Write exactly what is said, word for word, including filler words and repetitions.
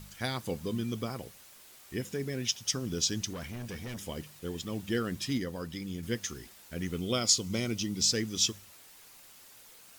half of them in the battle. If they managed to turn this into a hand-to-hand fight, there was no guarantee of Ardenian victory, and even less of managing to save the